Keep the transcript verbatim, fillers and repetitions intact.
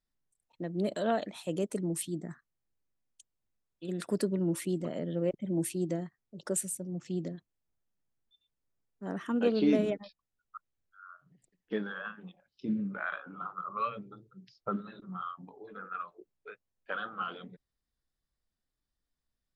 احنا بنقرا الحاجات المفيدة، الكتب المفيدة، الروايات المفيدة، القصص المفيدة. الحمد لله أكيد يعني. كده يعني، أكيد بقى اللي هنقراه إن أنت تستفاد منه. ما بقول أنا لو الكلام ما عجبني